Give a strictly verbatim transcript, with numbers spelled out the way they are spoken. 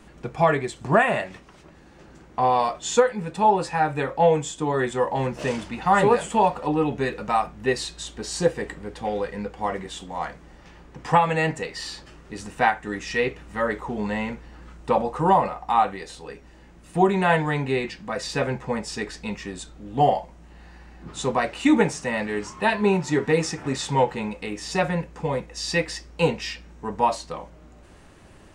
the Partagas brand, uh, certain Vitolas have their own stories or own things behind them. So let's talk a little bit about this specific Vitola in the Partagas line. The Prominentes is the factory shape, very cool name. Double Corona, obviously. forty-nine ring gauge by seven point six inches long. So by Cuban standards, that means you're basically smoking a seven point six inch Robusto.